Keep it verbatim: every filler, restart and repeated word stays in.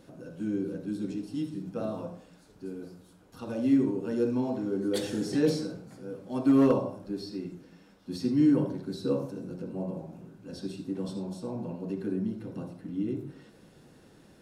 à deux, à deux objectifs. D'une part, de travailler au rayonnement de l'E H E S S euh, en dehors de ces, de ces murs, en quelque sorte, notamment dans la société dans son ensemble, dans le monde économique en particulier.